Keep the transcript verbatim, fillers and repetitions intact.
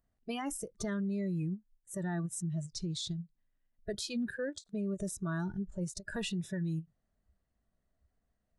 "May I sit down near you?" said I with some hesitation, but she encouraged me with a smile and placed a cushion for me.